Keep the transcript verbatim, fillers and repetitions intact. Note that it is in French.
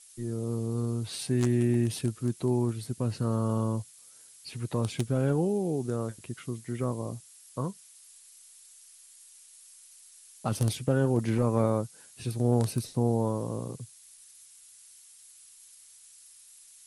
Et euh, c'est c'est plutôt, je sais pas, c'est un c'est plutôt un super-héros ou bien quelque chose du genre, euh, hein? Ah, c'est un super-héros du genre, euh, c'est son c'est son euh,